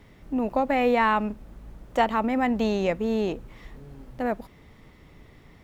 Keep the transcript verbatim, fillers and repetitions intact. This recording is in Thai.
หนูก็พยายามจะทำให้มันดีอะพี่แต่แบบ